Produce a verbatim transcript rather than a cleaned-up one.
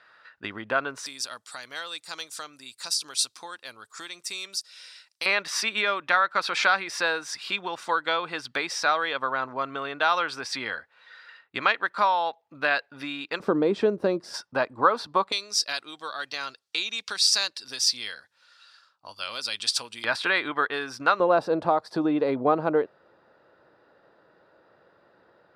The redundancies are primarily coming from the customer support and recruiting teams. And C E O Dara Khosrowshahi says he will forego his base salary of around one million dollars this year. You might recall that the information thinks that gross bookings at Uber are down eighty percent this year. Although, as I just told you yesterday, Uber is nonetheless in talks to lead a one hundred